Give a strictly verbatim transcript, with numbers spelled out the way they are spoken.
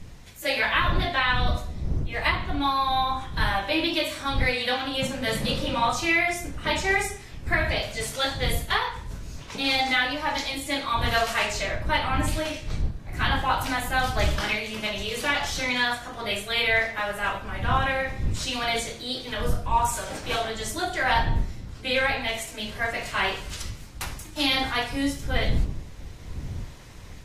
So you're out and about, you're at the mall, uh, baby gets hungry, you don't want to use one of those Mickey Mall chairs, high chairs. Perfect, just lift this up, and now you have an instant on-the-go high chair. Quite honestly, I kind of thought to myself, like, when are you going to use that? Sure enough, a couple days later, I was out with my daughter, she wanted to eat, and it was awesome to be able to just lift her up, be right next to me, perfect height. And I could put